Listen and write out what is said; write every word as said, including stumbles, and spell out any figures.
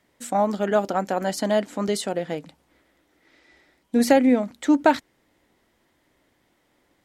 défendre l'ordre international fondé sur les règles. Nous saluons tout parti